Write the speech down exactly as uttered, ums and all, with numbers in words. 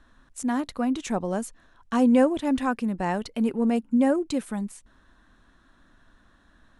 It's not going to trouble us. I know what I'm talking about, and it will make no difference.